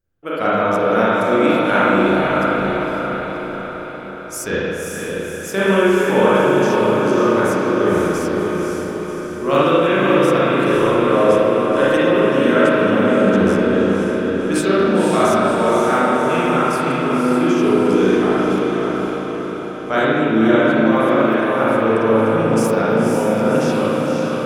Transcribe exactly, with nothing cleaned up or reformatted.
به قدم زدن توی عمیق سه سه ماهی فارغ و چهار هزار مسیح رو بایستی رالدو برنامه سبیل کتاب راز در کتاب دیگرش به نام اجازه به صورت مفصل با حرمانه محصول به موضوع شغل‌گذاری پرداخت و این میگوید که موفقیت افراد رابطه مستقیم با